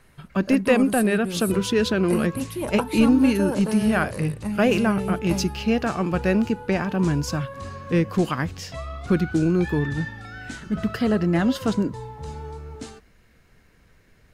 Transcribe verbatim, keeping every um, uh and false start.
Og det er dem, der netop, som du siger, Søren Ulrik, er indviet i de her øh, regler og etiketter om, hvordan gebærder man sig øh, korrekt på de bonede gulve. Men du kalder det nærmest for sådan